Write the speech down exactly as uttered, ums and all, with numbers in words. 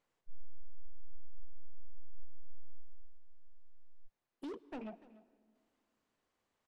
Híjole.